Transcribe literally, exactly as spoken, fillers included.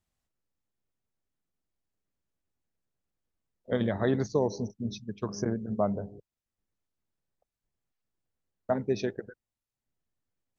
Öyle hayırlısı olsun sizin için de çok sevindim ben de. Ben teşekkür ederim.